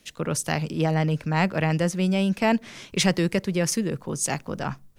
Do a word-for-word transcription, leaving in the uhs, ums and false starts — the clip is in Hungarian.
korosztály jelenik meg a rendezvényeinken, és hát őket ugye a szülők hozzák oda.